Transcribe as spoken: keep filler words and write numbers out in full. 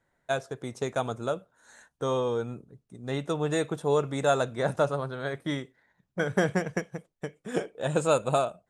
इसके पीछे का मतलब। तो न- नहीं तो मुझे कुछ और बीरा लग गया था समझ में कि ऐसा था।